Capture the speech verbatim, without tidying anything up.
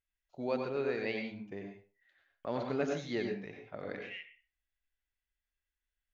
cuatro de veinte. Vamos con la siguiente. A ver.